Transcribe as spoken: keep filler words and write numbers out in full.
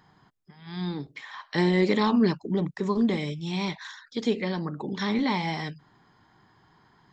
Ừm. Ê, cái đó là cũng là một cái vấn đề nha. Chứ thiệt ra là mình cũng thấy là